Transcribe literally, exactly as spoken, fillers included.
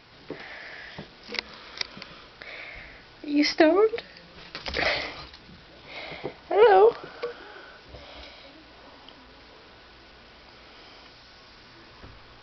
Are you stoned? Hello?